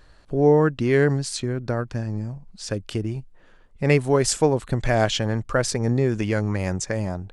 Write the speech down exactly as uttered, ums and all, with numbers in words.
"Poor dear Monsieur d'Artagnan," said Kitty, in a voice full of compassion, and pressing anew the young man's hand.